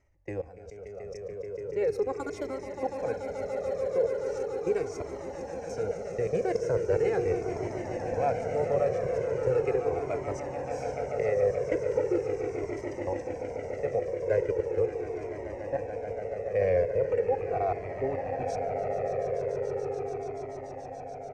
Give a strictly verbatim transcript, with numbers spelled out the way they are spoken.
っていう話で、その話はどこから聞いたかというと、未来さんで、未来さん誰やねんっていうのは昨日のラジオを聞いていただければ分かりますけど、えー、結構特にのでも大丈夫ですよっていうね、えー、やっぱり僕がこういう